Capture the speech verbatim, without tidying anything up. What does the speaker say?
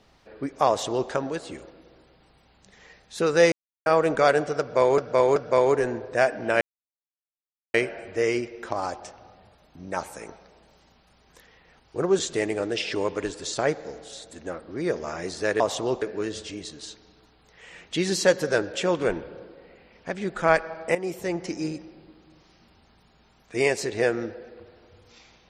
we also will come with you. So they went out and got into the boat, boat, boat, and that night they caught nothing. One was standing on the shore, but his disciples did not realize that it also it was Jesus. Jesus said to them, "Children, have you caught anything to eat?" They answered him,